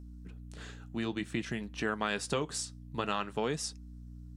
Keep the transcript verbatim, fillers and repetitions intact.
We will be featuring Jeremiah Stokes, Manon voice,